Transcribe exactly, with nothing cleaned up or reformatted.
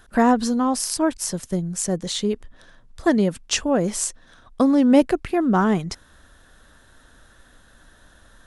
"Crabs and all sorts of things," said the sheep. "Plenty of choice. Only make up your mind."